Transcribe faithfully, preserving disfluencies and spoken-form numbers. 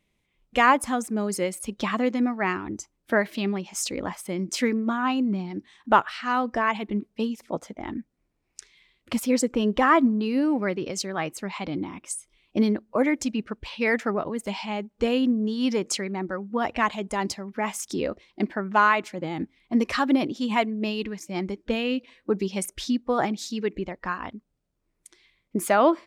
God tells Moses to gather them around for a family history lesson, to remind them about how God had been faithful to them. Because here's the thing, God knew where the Israelites were headed next. And in order to be prepared for what was ahead, they needed to remember what God had done to rescue and provide for them, and the covenant he had made with them, that they would be his people and he would be their God. And so